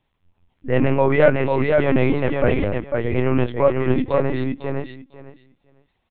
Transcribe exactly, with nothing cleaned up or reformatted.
Lehenengo biak negozioen egin epa egin un esport, un esport,